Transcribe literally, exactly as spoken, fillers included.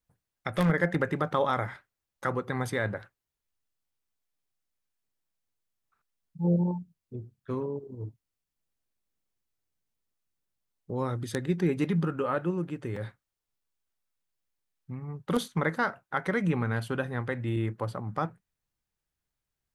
Atau mereka tiba-tiba tahu arah, kabutnya masih ada. Oh, itu. Wah, bisa gitu ya. Jadi berdoa dulu gitu ya. Hmm, terus mereka akhirnya gimana? Sudah nyampe di pos empat?